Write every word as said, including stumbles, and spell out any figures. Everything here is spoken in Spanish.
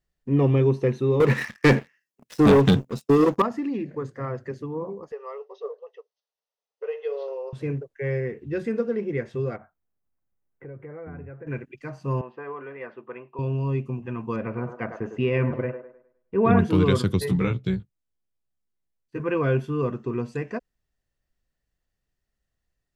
No me gusta el sudor. Sudo, sudo fácil y pues cada vez que subo haciendo algo, pues sudo mucho. Pero yo siento que, yo siento que elegiría sudar. Creo que a la larga tener picazón se volvería súper incómodo y como que no poder rascarse siempre. Igual el Igual podrías sudor, eh, acostumbrarte. sí, pero igual el sudor tú lo secas